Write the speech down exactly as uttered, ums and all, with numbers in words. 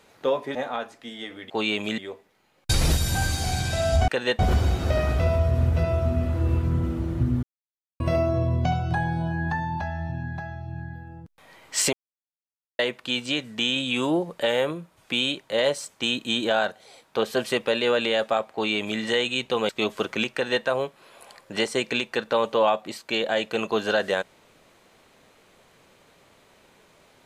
तो फिर आज की ये वीडियो को ये वीडियो कर देते टाइप कीजिए D you M P S T E R. तो सबसे पहले वाली ऐप आपको ये मिल जाएगी। तो मैं इसके ऊपर क्लिक कर देता हूँ। जैसे ही क्लिक करता हूँ तो आप इसके आइकन को ज़रा ध्यान